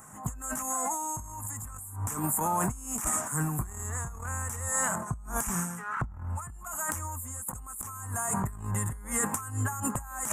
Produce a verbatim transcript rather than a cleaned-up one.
You don't know who fi just them phony and where where they. One bag of new face come a smile like them did read man long time.